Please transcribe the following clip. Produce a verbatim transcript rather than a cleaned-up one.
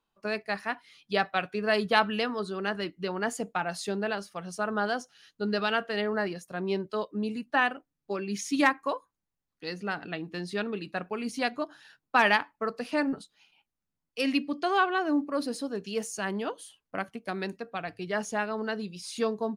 de caja y a partir de ahí ya hablemos de una, de, de una separación de las Fuerzas Armadas donde van a tener un adiestramiento militar, policíaco, que es la, la intención militar policíaco, para protegernos. El diputado habla de un proceso de diez años prácticamente para que ya se haga una división completa